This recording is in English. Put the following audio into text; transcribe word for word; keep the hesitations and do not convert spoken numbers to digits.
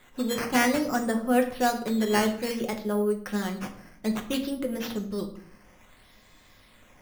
He was standing on the hearthrug in the library at Lower Grant and speaking to Mister Brooke.